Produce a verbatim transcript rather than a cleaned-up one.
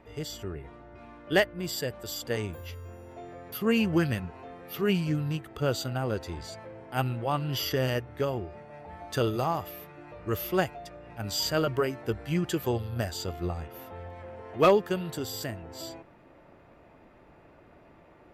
history. Let me set the stage. Three women, three unique personalities, and one shared goal: to laugh, reflect, and celebrate the beautiful mess of life. Welcome to Sense.